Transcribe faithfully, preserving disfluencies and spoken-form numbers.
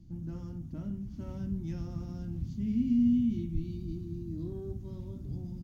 dan tan san yan si vi o